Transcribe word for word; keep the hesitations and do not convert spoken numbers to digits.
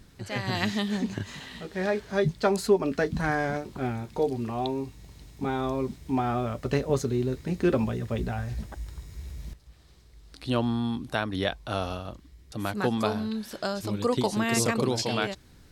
Chà. Ok, hay hay trong suốt bàn tay tha cô bùm non mà màประเทศ Australia เลยนี่คือดำไปเอาไว้ได้ខ្ញុំតាមរយៈអឺសមាគមបាទសង្គ្រោះកុមារកម្ពុជា